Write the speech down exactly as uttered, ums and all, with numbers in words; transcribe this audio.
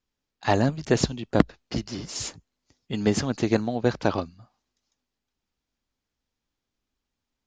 À l'invitation du pape Pie X, une maison est également ouverte à Rome.